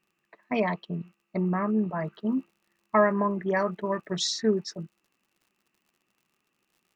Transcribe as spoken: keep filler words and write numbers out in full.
Kayaking and mountain biking are among the outdoor pursuits of